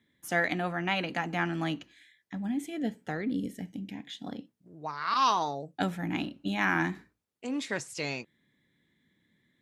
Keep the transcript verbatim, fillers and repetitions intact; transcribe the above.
And overnight it got down in like, I want to say the thirties, I think, actually. Wow. Overnight. Yeah. Interesting.